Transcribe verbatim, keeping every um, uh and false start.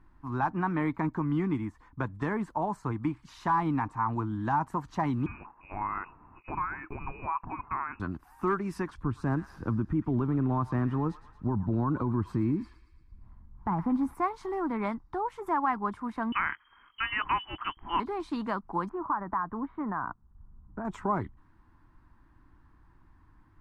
Latin American communities, but there is also a big Chinatown with lots of Chinese. And thirty-six percent of the people living in Los Angeles were born overseas. 百分之三十六的人都是在外国出生，绝对是一个国际化的大都市呢。That's right.